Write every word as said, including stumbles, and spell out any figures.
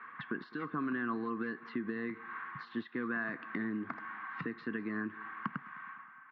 but it's still coming in a little bit too big. Let's just go back and fix it again.